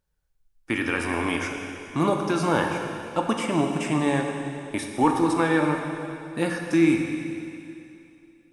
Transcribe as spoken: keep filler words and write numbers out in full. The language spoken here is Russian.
Передразнил Миша. Много ты знаешь. А почему починяют? Испортилось, наверное. Эх ты!